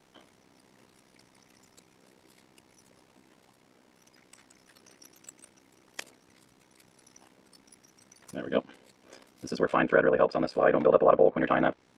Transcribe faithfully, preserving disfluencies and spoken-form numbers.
There we go. This is where fine thread really helps on this fly. You don't build up a lot of bulk when you're tying that